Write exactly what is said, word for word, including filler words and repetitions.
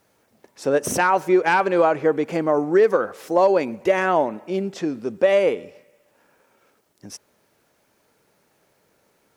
So that Southview Avenue out here became a river flowing down into the bay.